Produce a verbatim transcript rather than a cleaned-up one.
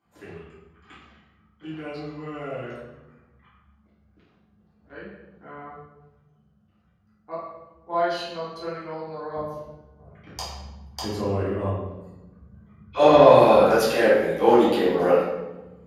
It doesn't work. Okay. Uh, oh, why is she not turning on or off? It's already on. Oh, that scared me. Oni came running.